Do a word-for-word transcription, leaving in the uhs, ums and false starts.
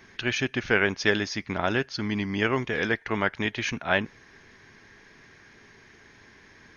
elektrische differenzielle Signale zur Minimierung der elektromagnetischen Ein-